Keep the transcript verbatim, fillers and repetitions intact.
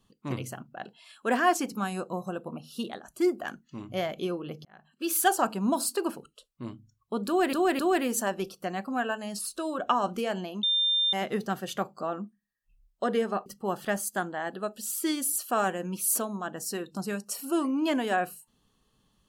till mm. exempel. Och det här sitter man ju och håller på med hela tiden mm. eh, i olika. Vissa saker måste gå fort. Mm. Och då är det, då är det, då är det så här vikten. Jag kommer att lämna en stor avdelning eh, utanför Stockholm. Och det var påfrestande. Det var precis före midsommar dessutom. Så jag var tvungen att göra